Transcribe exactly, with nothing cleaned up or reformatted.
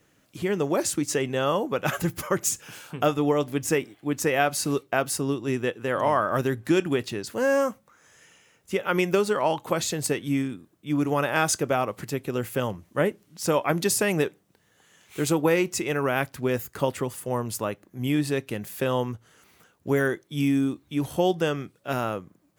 Here in the West, we'd say no, but other parts of the world would say would say absolutely, absolutely that there are. Are there good witches? Well, yeah, I mean, those are all questions that you you would want to ask about a particular film, right? So I'm just saying that there's a way to interact with cultural forms like music and film, where you you hold them uh,